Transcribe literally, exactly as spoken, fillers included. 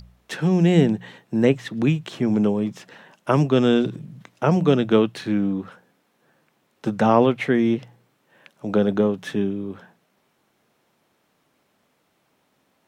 Tune in next week, humanoids. I'm gonna I'm gonna go to the Dollar Tree. I'm gonna go to